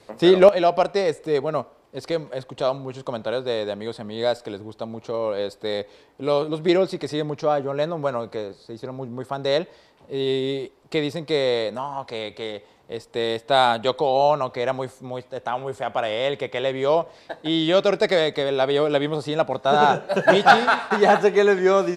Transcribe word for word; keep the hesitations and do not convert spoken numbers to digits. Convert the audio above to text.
Sí, lo, y luego aparte, este, bueno, es que he escuchado muchos comentarios de, de amigos y amigas que les gusta mucho este, los, los Beatles y que siguen mucho a John Lennon, bueno, que se hicieron muy, muy fan de él, y que dicen que no, que, que este, esta Yoko Ono, que era muy, muy, estaba muy fea para él, que, que le vio, y yo ahorita que, que la, vio, la vimos así en la portada, Michi, ya sé que le vio, dice.